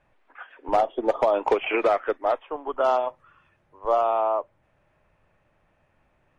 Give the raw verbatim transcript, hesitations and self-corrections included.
مسعود خائن کشی رو در خدمتشون بودم و